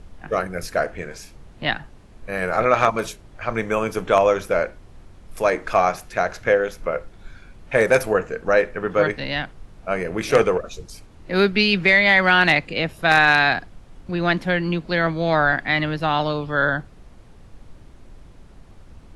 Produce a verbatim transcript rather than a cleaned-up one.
drawing that sky penis. Yeah. And I don't know how much, how many millions of dollars that flight cost taxpayers, but hey, that's worth it, right, everybody? Worth it, yeah. Oh yeah, we showed yeah. the Russians. It would be very ironic if uh, we went to a nuclear war and it was all over